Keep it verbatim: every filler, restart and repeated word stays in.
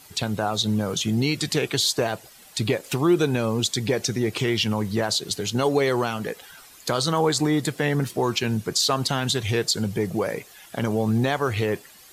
ten thousand no's. You need to take a step to get through the no's to get to the occasional yeses. There's no way around it. Doesn't always lead to fame and fortune, but sometimes it hits in a big way. And it will never hit